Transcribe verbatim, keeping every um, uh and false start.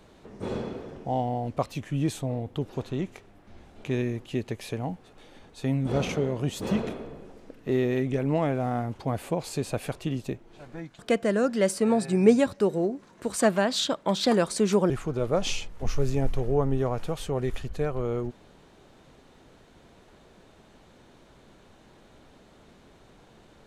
en particulier son taux protéique qui est, qui est excellent. C'est une vache rustique et également elle a un point fort, c'est sa fertilité. On catalogue la semence du meilleur taureau pour sa vache en chaleur ce jour-là. Il faut de la vache, on choisit un taureau améliorateur sur les critères euh,